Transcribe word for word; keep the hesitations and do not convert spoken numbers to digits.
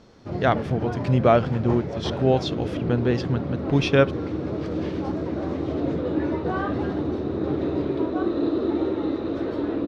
Ja, bijvoorbeeld de kniebuigingen doet, de squats of je bent bezig met, met push-ups.